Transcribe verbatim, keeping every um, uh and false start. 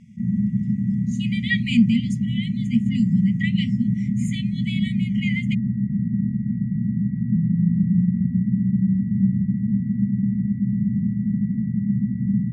Generalmente los programas de flujo de trabajo se modelan en redes de